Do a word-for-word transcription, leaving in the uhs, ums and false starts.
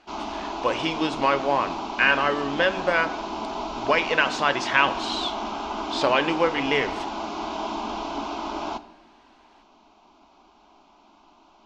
but he was my one. And I remember waiting outside his house, so I knew where he lived.